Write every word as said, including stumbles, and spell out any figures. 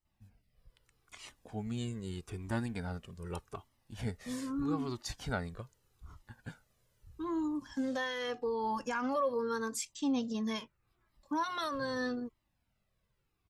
고민이 된다는 게 나는 좀 놀랍다. 이게 누가 봐도 치킨 아닌가? 음, 근데 뭐 양으로 보면은 치킨이긴 해. 그러면은